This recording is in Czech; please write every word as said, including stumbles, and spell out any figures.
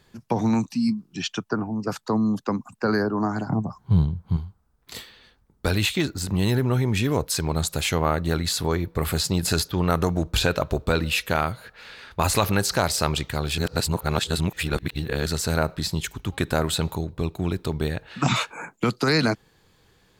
pohnutý, když to ten Honza v tom, v tom ateliéru nahrává. Hmm, hmm. Pelíšky změnily mnohým život. Simona Stašová dělí svoji profesní cestu na dobu před a po pelíškách. Václav Neckář sám říkal, že zase hrát písničku, tu kytaru jsem koupil kvůli tobě. No, no to je na